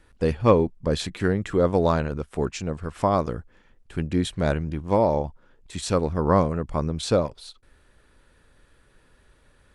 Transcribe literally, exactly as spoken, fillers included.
They hope, by securing to Evelina the fortune of her father, to induce Madame Duval to settle her own upon themselves.